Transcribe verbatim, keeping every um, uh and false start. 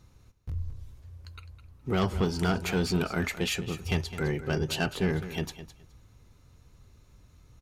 Ralph was not chosen Archbishop of Canterbury by the Chapter of Canterbury.